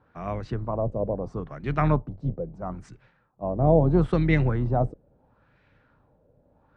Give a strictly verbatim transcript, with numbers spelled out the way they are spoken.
然后先发到早报的社团，就当做笔记本这样子。哦，然后我就顺便回一下。